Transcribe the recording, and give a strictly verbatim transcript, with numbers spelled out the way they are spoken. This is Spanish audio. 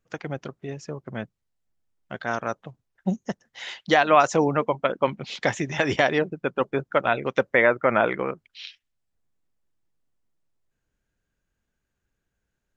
Hasta que me tropiece o que me a cada rato. Ya lo hace uno con, con- casi de a diario, te tropiezas con algo, te pegas con algo.